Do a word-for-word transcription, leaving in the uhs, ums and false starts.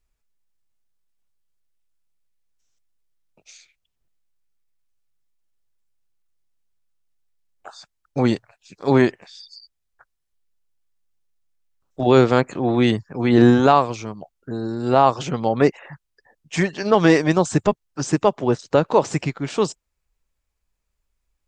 Oui, oui, pourrait vaincre, oui, oui, largement, largement. Mais tu, tu- non, mais, mais non, c'est pas, c'est pas pour être d'accord, c'est quelque chose